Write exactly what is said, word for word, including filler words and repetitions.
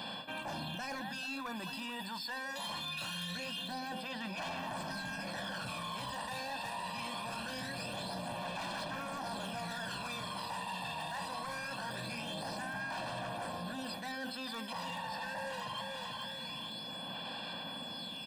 That'll be when the kids will say, this dance is a hit. It's a dance that the kids will live. Strong on another win. That's the word that the kids will say. This dance is a hit.